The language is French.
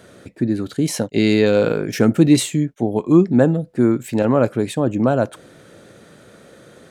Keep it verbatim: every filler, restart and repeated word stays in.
que des autrices et heu, je suis un peu déçu pour eux même que finalement la collection a du mal à